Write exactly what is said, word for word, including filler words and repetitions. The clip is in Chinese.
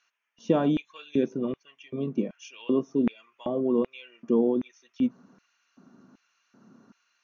下伊科列茨农村居民点是俄罗斯联邦沃罗涅日州利斯基